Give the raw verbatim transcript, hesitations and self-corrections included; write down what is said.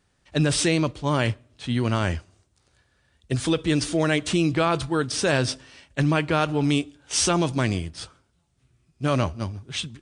And the same apply to you and I. In Philippians four nineteen, God's word says, and my God will meet some of my needs. No, no, no, no. There should be,